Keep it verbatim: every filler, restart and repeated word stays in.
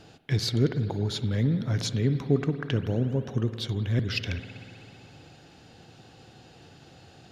Es wird in großen Mengen als Nebenprodukt der Baumwollproduktion hergestellt.